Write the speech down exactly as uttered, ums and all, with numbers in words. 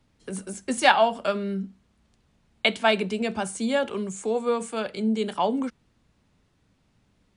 es, es ist ja auch ähm, etwaige Dinge passiert und Vorwürfe in den Raum gestellt.